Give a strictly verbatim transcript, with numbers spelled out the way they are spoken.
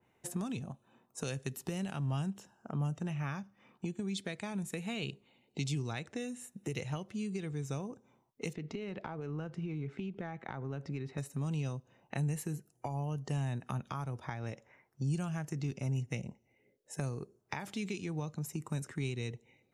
testimonial. So if it's been a month, a month and a half, you can reach back out and say, hey, did you like this? Did it help you get a result? If it did, I would love to hear your feedback. I would love to get a testimonial. And this is all done on autopilot. You don't have to do anything. So after you get your welcome sequence created,